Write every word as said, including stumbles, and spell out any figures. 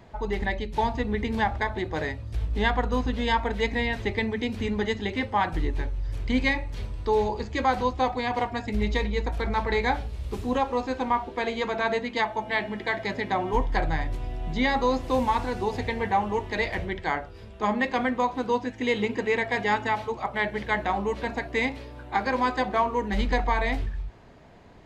आपको देखना है कि कौन से मीटिंग में आपका पेपर है। तो यहाँ पर दोस्तों जो यहाँ पर देख रहे हैं सेकंड मीटिंग तीन बजे से लेके पाँच बजे तक, ठीक है। तो इसके बाद दोस्तों आपको यहाँ पर अपना सिग्नेचर ये सब करना पड़ेगा। तो पूरा प्रोसेस हम आपको पहले ये बता देते कि आपको अपना एडमिट कार्ड कैसे डाउनलोड करना है। जी हाँ दोस्तों, मात्र दो सेकंड में डाउनलोड करें एडमिट कार्ड। तो हमने कमेंट बॉक्स में दोस्तों इसके लिए लिंक दे रखा है, जहाँ से आप लोग अपना एडमिट कार्ड डाउनलोड कर सकते हैं। अगर वहाँ से आप डाउनलोड नहीं कर पा रहे हैं